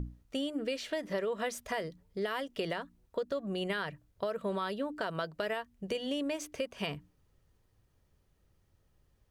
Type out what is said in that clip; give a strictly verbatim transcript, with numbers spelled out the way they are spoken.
तीन विश्व धरोहर स्थल लाल किला, कुतुब मीनार और हुमायूं का मकबरा दिल्ली में स्थित हैं।